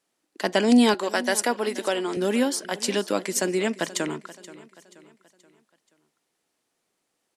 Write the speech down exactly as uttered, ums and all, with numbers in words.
Kataluniako gatazka politikoaren ondorioz atxilotuak izan diren pertsonak.